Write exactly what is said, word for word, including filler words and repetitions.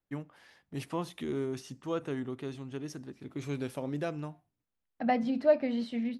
Lyon. Mais je pense que si toi, tu as eu l'occasion d'y aller, ça devait être quelque chose de formidable, non? Ah bah dis-toi que j'y suis juste